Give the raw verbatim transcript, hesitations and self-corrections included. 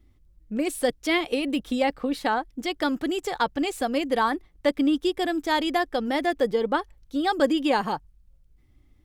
में सच्चैं एह् दिक्खियै खुश हा जे कंपनी च अपने समें दरान तकनीकी कर्मचारी दा कम्मै दा तजरबा कि'यां बधी गेआ हा।